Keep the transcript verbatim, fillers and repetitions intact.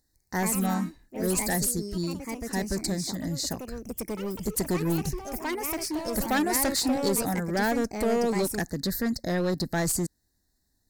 Asthma, raised I C P, hypertension, and shock. It's a good read. It's a good read. The final section is, the final section is on a rather thorough look at the different airway devices